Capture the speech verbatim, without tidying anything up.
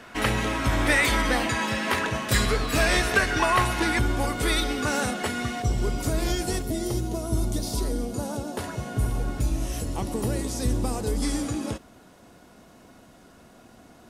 Crazy about you.